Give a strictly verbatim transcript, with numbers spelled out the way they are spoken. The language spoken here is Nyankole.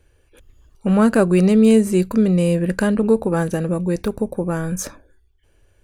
Omwaka gwine emyezi ikumi n'ebiri kandi ogw'okubanza nibagweta ogw'okubanza.